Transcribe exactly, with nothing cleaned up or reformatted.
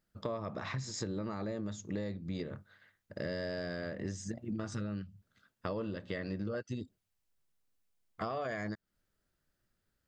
هبقى حاسس ان انا عليا مسؤولية كبيرة. آه ازاي مثلا؟ هقول لك يعني دلوقتي. اه يعني